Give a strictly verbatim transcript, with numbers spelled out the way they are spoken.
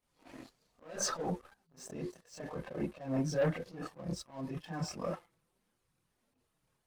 Let's hope the State Secretary can exert influence on the Chancellor.